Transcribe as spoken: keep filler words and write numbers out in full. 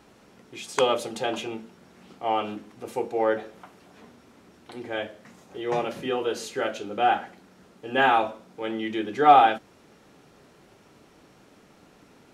You should still have some tension on the footboard. Okay, and you want to feel this stretch in the back. And now, when you do the drive,